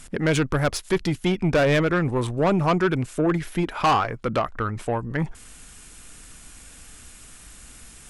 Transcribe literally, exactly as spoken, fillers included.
It measured perhaps fifty feet in diameter and was one hundred forty feet high, the doctor informed me.